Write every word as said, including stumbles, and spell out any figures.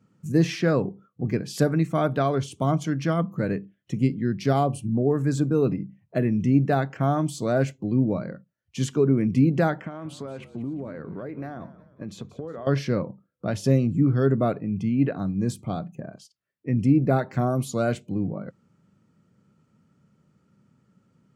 This show will get a seventy-five dollars sponsored job credit to get your jobs more visibility at Indeed.com slash Blue Wire. Just go to Indeed.com slash Blue Wire right now and support our show by saying you heard about Indeed on this podcast. Indeed.com slash Blue Wire.